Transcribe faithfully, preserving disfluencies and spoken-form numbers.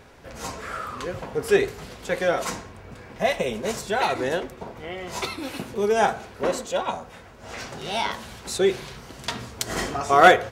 Let's see. Check it out. Hey, nice job, man. Look at that. Nice job. Yeah. Sweet. All right.